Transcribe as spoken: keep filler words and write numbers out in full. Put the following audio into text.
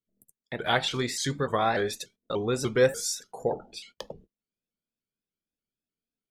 and actually supervised Elizabeth's court.